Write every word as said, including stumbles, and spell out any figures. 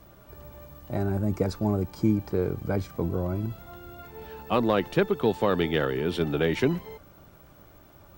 And I think that's one of the key to vegetable growing. Unlike typical farming areas in the nation,